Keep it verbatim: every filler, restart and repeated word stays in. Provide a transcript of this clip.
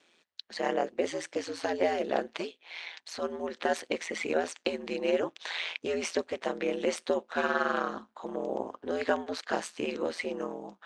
O sea, las veces que eso sale adelante son multas excesivas en dinero y he visto que también les toca como, no digamos castigo, sino